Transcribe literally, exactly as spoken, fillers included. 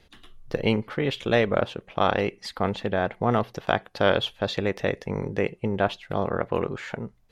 The increased labor supply is considered one of the factors facilitating the Industrial Revolution.